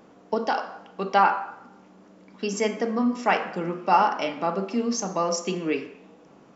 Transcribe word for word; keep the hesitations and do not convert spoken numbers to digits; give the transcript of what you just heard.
Otak Otak Chrysanthemum Fried Garoupa and Barbecue Sambal Sting Ray